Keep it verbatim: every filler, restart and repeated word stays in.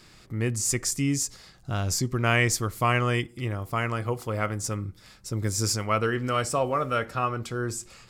mid sixties. Uh, super nice. We're finally, you know, finally, hopefully having some some consistent weather. Even though I saw one of the commenters